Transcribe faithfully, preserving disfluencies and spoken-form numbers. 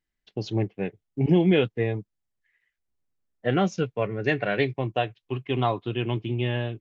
Se fosse muito velho. No meu tempo, a nossa forma de entrar em contacto, porque eu na altura eu não tinha